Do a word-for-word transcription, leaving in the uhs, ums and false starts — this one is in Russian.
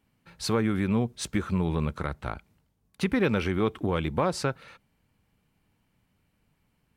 Свою вину спихнула на крота. Теперь она живет у Алибаса,